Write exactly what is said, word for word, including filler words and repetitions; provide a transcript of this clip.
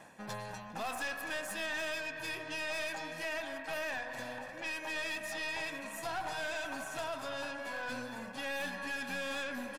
Naz etme sevdiğim gel benim için salım salım. Gel gülüm